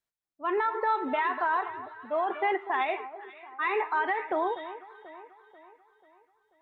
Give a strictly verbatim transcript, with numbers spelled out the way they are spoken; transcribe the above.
One of the back are dorsal side and other two